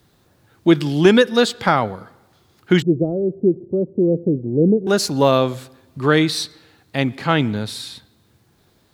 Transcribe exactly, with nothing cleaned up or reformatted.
with limitless power, whose desire is to express to us his limitless love, grace, and kindness,